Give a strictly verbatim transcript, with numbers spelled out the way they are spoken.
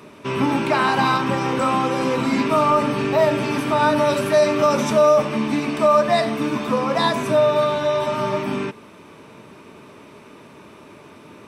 Un caramelo de limón en mis manos tengo yo y con él tu corazón.